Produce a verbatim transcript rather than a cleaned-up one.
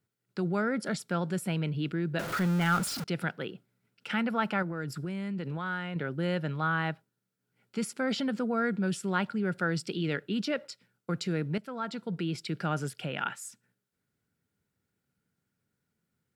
The words are spelled the same in Hebrew, but pronounced differently, kind of like our words wind and wind or live and live. This version of the word most likely refers to either Egypt or to a mythological beast who causes chaos.